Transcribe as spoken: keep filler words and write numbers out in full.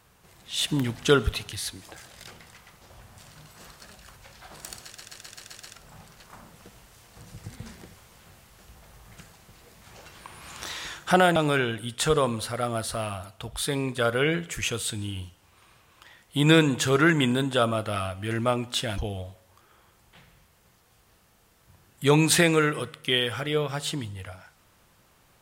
십육 절부터 읽겠습니다. 하나님을 이처럼 사랑하사 독생자를 주셨으니 이는 저를 믿는 자마다 멸망치 않고 영생을 얻게 하려 하심이니라.